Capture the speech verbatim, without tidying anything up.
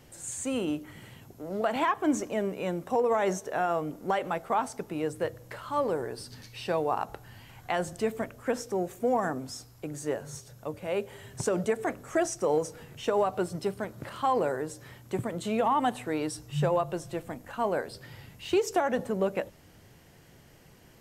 see. What happens in, in polarized um, light microscopy is that colors show up as different crystal forms exist, okay? So different crystals show up as different colors, different geometries show up as different colors. She started to look at